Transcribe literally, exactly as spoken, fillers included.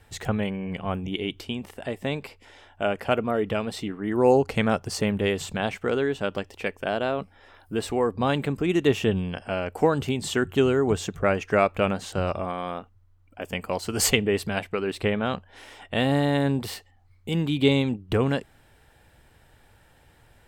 It's coming on the eighteenth, I think. Uh, Katamari Damacy Reroll came out the same day as Smash Brothers. I'd like to check that out. This War of Mine Complete Edition. Uh, Quarantine Circular was surprise dropped on us, uh, uh, I think also the same day Smash Brothers came out. And indie game Donut